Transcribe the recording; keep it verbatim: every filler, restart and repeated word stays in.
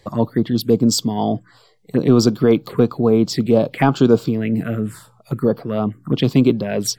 all creatures big and small. It, it was a great, quick way to get capture the feeling of Agricola, which I think it does.